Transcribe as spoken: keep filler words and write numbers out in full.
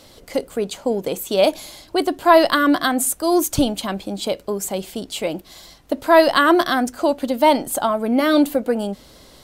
Cookridge Hall this year, with the Pro-Am and Schools Team Championship also featuring. The Pro-Am and corporate events are renowned for bringing